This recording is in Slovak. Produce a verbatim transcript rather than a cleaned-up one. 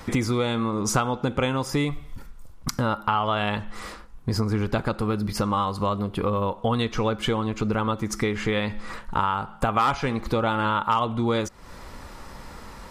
kritizujem samotné prenosy, ale myslím si, že takáto vec by sa mala zvládnuť o niečo lepšie, o niečo dramatickejšie a tá vášeň, ktorá na Alpe d'Huez